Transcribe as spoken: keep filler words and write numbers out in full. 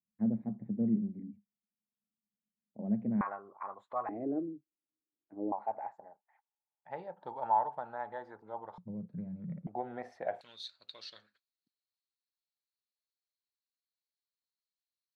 هدف حتى في الدوري الانجليزي، ولكن على على مستوى العالم هو خد احسن هدف. هي بتبقى معروفة إنها جايزة جبر خواطر يعني. جون ميسي ألفين وتسعتاشر